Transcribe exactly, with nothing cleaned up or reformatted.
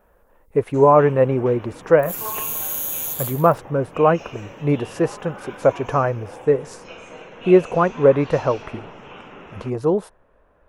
If you are in any way distressed, and you must most likely need assistance at such a time as this, he is quite ready to help you, and he is also